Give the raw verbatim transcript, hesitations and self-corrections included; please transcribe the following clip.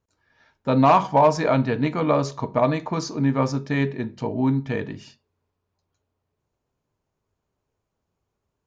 Danach war sie an der Nikolaus-Kopernikus-Universität in Toruń tätig.